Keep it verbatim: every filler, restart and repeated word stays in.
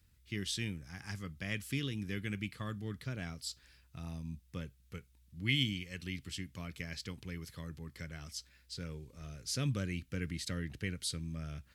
here soon. I, I have a bad feeling they're going to be cardboard cutouts, um, but but we at Lead Pursuit Podcast don't play with cardboard cutouts. So uh, somebody better be starting to paint up some uh,